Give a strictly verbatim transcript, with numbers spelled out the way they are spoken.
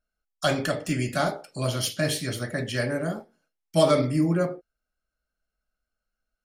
En captivitat, les espècies d'aquest gènere poden viure